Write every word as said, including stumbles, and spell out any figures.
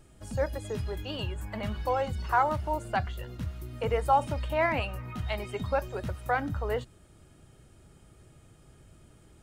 surfaces with ease and employs powerful suction. It is also carrying and is equipped with a front collision